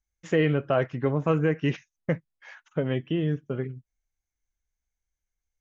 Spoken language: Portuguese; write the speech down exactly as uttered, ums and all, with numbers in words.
Sei ainda, tá? O que que eu vou fazer aqui? Foi meio que isso, tá ligado?